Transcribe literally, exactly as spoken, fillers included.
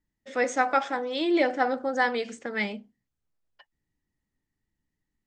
Foi só com a família? Eu tava com os amigos também.